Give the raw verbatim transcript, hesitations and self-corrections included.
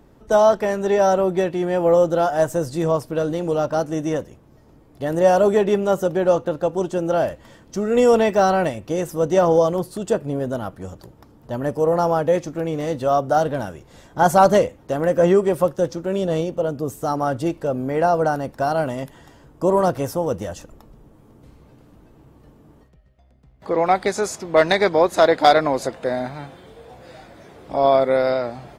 કેન્દ્રીય આરોગ્ય ટીમે વડોદરા એસએસજી હોસ્પિટલની મુલાકાત લીધી હતી. કેન્દ્રીય આરોગ્ય ટીમના સભ્ય ડોક્ટર કપૂર ચંદ્રાએ ચૂંટણીઓને કારણે કેસ વધ્યા હોવાનું સૂચક નિવેદન આપ્યું હતું. તેમણે કોરોના માટે ચૂંટણીને જવાબદાર ગણાવી. આ સાથે તેમણે કહ્યું કે ફક્ત ચૂંટણી નહીં પરંતુ સામાજિક મેળાવડાને કારણે कोरोना केसों વધ્યા છે. कोरोना केसेस बढ़ने के बहुत सारे कारण हो सकते हैं और